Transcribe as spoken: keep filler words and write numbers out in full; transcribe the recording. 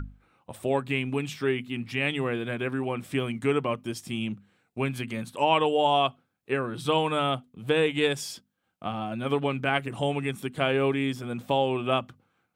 A four-game win streak in January that had everyone feeling good about this team. Wins against Ottawa, Arizona, Vegas, uh, another one back at home against the Coyotes, and then followed it up